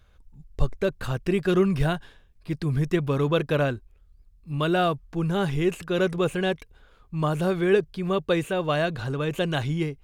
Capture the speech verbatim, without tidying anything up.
फक्त खात्री करून घ्या की तुम्ही ते बरोबर कराल. मला पुन्हा हेच करत बसण्यात माझा वेळ किंवा पैसा वाया घालवायचा नाहीये.